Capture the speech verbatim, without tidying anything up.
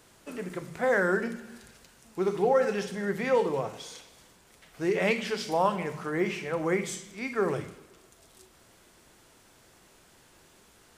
to be compared with the glory that is to be revealed to us. The anxious longing of creation awaits eagerly.